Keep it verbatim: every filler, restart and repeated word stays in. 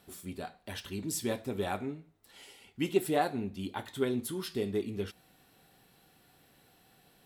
wieder erstrebenswerter werden? Wie gefährden die aktuellen Zustände in der